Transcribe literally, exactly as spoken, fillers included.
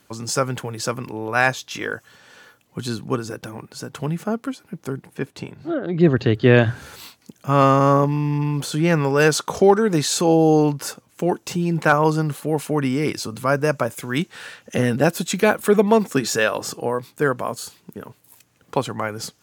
seven twenty-seven last year, which is, what is that down? Is that twenty-five percent or thirty, fifteen? Uh, give or take, yeah. Um. So, yeah, in the last quarter, they sold fourteen thousand four hundred forty-eight. So divide that by three, and that's what you got for the monthly sales, or thereabouts, you know, plus or minus.